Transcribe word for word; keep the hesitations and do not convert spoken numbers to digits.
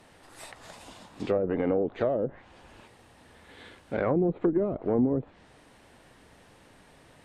driving an old car. I almost forgot one more thing.